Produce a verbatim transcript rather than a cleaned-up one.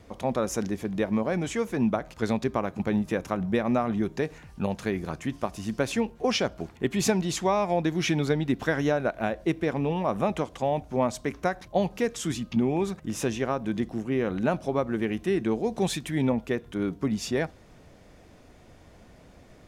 Entrant à la salle des fêtes d'Hermeray, Monsieur Offenbach, présenté par la compagnie théâtrale Bernard Lyotet. L'entrée est gratuite, participation au chapeau. Et puis samedi soir, rendez-vous chez nos amis des Prairiales à Épernon à vingt heures trente pour un spectacle Enquête sous hypnose. Il s'agira de découvrir l'improbable vérité et de reconstituer une enquête policière.